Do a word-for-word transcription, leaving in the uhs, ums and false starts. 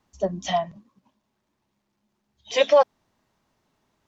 than ten. two plus